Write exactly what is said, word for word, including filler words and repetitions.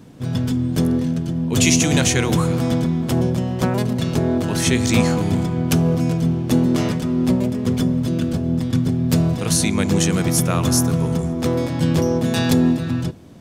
Očišťuj naše roucha od všech hříchů. Prosím, ať můžeme být stále s tebou.